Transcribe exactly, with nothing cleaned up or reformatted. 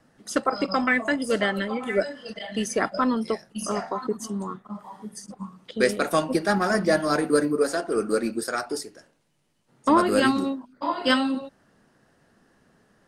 seperti pemerintah juga dananya juga disiapkan untuk uh, COVID semua. Okay. Best perform kita malah Januari dua ribu dua puluh satu loh, dua ribu seratus kita. Oh, yang oh yang